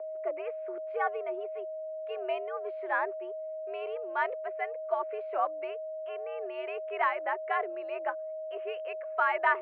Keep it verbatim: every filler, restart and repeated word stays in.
ਕਦੇ ਸੋਚਿਆ ਵੀ ਨਹੀਂ ਸੀ ਕਿ ਮੈਨੂੰ ਵਿਸ਼ਰਾਂਤੀ ਮੇਰੀ ਮਨਪਸੰਦ ਕੌਫੀ ਸ਼ਾਪ ਦੇ ਇੰਨੇ ਨੇੜੇ ਕਿਰਾਏ ਦਾ ਘਰ ਮਿਲੇਗਾ। ਇਹ ਇੱਕ ਫਾਇਦਾ ਹੈ।